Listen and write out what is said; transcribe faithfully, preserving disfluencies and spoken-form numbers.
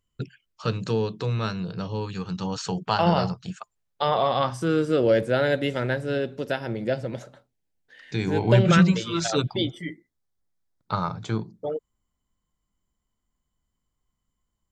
很多动漫的，然后有很多手办的那种哦地方。哦哦哦，是是是，我也知道那个地方，但是不知道它名叫什么，对，就是我我也动漫不确定是不迷呃是涩谷必去。啊，就动